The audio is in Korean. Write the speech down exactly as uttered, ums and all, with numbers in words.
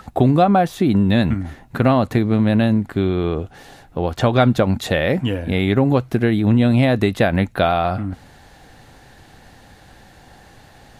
공감할 수 있는 음. 그런 어떻게 보면은 그 어, 저감 정책 예. 예, 이런 것들을 운영해야 되지 않을까. 음.